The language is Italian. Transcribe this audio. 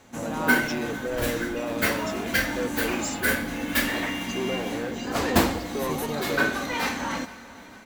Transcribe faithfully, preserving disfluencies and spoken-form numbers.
Oggi è bella, sì, è bellissima. Sì, no, eh? Vabbè, molto, molto bello.